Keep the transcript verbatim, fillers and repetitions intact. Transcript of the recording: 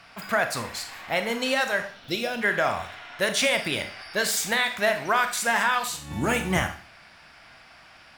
of pretzels, and in the other, the underdog, the champion, the snack that rocks the house right now.